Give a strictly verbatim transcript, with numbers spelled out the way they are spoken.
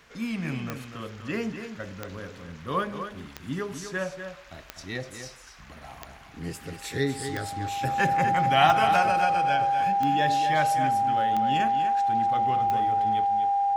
именно в тот день, когда в этом доме появился отец Брауна. Мистер Чейз, я смущен. Да, да, да, да, да, да. И я счастлив вдвойне, что непогода дает мне